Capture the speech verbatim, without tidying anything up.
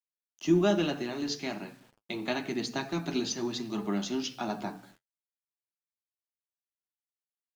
Juga de lateral esquerre, encara que destaca per les seves incorporacions a l'atac.